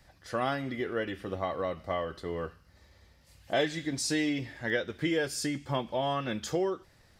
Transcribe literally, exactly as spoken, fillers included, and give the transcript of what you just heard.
trying to get ready for the Hot Rod Power Tour. As you can see, I got the P S C pump on and torque.